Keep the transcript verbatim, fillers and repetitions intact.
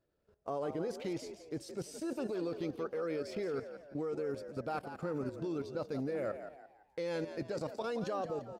Uh, like in this case, it's specifically looking for areas here where there's the back of the crane where there's blue, there's nothing there. And it does a fine job of